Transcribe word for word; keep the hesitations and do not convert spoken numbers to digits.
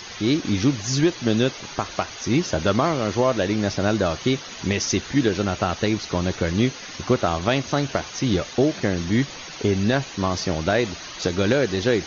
Et il joue dix-huit minutes par partie. Ça demeure un joueur de la Ligue nationale de hockey, mais c'est plus le Jonathan Toews qu'on a connu. Écoute, en vingt-cinq parties, il n'y a aucun but et neuf mentions d'aide. Ce gars-là a déjà été